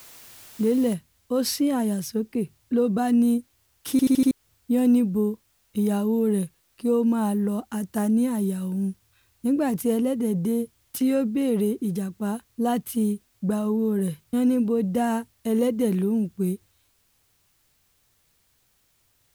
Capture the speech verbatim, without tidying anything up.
lélẹ̀ ó ṣí àyà sókè ló bá ní kí yáníbo ìyàwó rẹ̀ kí ó máa lọ ata ní àyà òun nígbà tí ẹlẹ́dẹ̀ dé tí ó béèrè ìjàpá láti gba owó rẹ̀. Yáníbo dá ẹlẹ́dẹ̀ lóhùn pé